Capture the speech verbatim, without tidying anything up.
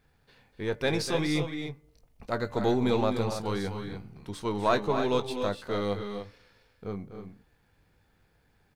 je tenisový, tak ako Bohumil má ten svoj, tú svoju vlajkovú loď, tak